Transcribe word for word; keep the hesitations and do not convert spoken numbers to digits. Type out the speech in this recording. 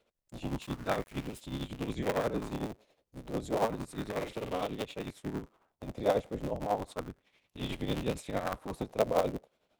a gente dá a vida assim, de doze horas e doze horas e seis horas de trabalho e achar isso, entre aspas, normal, sabe? E a gente fica ali assim, ah, força de trabalho,